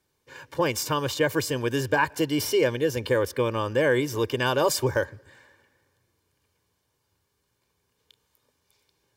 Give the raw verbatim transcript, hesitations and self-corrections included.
Points Thomas Jefferson with his back to D C. I mean, he doesn't care what's going on there. He's looking out elsewhere.